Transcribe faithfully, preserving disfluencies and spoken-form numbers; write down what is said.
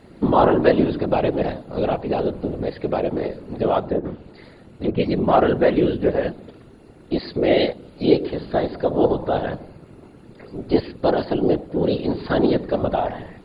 Moral values के बारे में है, अगर आप इजाजत दो तो मैं इसके बारे में जवाब दे दूं। देखिए जी, मॉरल वैल्यूज जो है इसमें एक हिस्सा इसका वो होता है जिस पर असल में पूरी इंसानियत का मदार है।